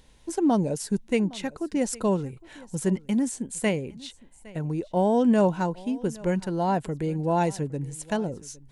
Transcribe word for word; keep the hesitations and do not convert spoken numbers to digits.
Those among us who think Cecco d'Ascoli was an innocent sage, and we all know how he was burnt alive for being wiser than his fellows.